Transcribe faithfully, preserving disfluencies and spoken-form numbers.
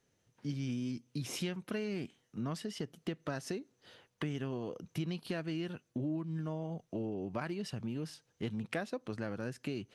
Y, y siempre, no sé si a ti te pase, pero tiene que haber uno o varios amigos. En mi caso, pues la verdad es que